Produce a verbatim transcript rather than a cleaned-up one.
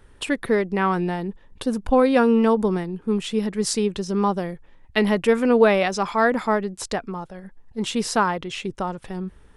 recurred now and then to the poor young nobleman whom she had received as a mother, and had driven away as a hard-hearted stepmother, and she sighed as she thought of him.